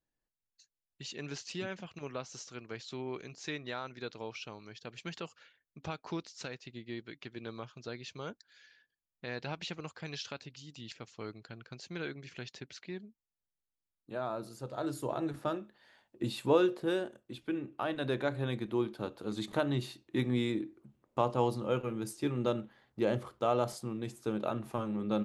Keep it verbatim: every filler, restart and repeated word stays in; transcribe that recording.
Ich investiere einfach nur und lasse es drin, weil ich so in zehn Jahren wieder draufschauen möchte. Aber ich möchte auch ein paar kurzzeitige Ge Gewinne machen, sage ich mal. Äh, da habe ich aber noch keine Strategie, die ich verfolgen kann. Kannst du mir da irgendwie vielleicht Tipps geben? Ja, also es hat alles so angefangen. Ich wollte, ich bin einer, der gar keine Geduld hat. Also ich kann nicht irgendwie ein paar tausend Euro investieren und dann die einfach da lassen und nichts damit anfangen und dann